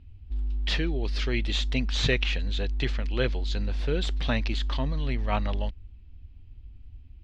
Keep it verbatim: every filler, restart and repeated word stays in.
two or three distinct sections at different levels, and the first plank is commonly run along